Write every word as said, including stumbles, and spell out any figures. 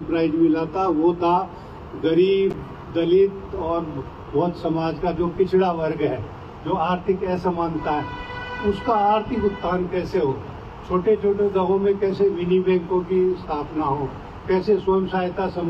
prize मिला था वो था गरीब, दलित और बहुत समाज का जो पिछड़ा वर्ग है, जो आर्थिक असमानता है, उसका आर्थिक उत्थान कैसे हो, छोटे छोटे गांवों में कैसे मिनी बैंकों की स्थापना हो, कैसे स्वयं सहायता समूह